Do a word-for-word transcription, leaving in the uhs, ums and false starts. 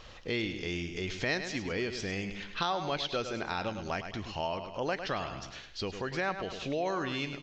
A, a, a fancy way of saying how much does an atom like to hog electrons. So for example, fluorine